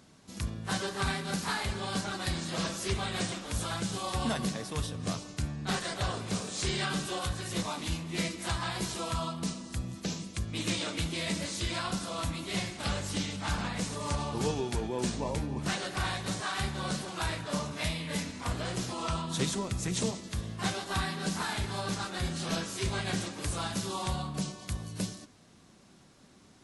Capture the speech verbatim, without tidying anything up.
那你还说什么？大家都有事要做，这些话明天再说。明天有明天的事要做，明天的期待还多。哦哦哦哦哦！太多太多太多，从来都没人讨论过。谁说？谁说？太多太多太多，他们说习惯了就不算多。